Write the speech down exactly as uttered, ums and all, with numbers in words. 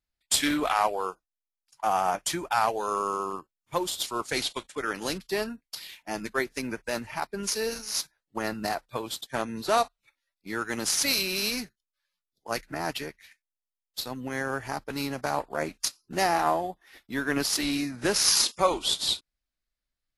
to our uh, to our posts for Facebook, Twitter, and LinkedIn. And the great thing that then happens is when that post comes up, you're going to see, like magic, somewhere happening about right now, you're going to see this post.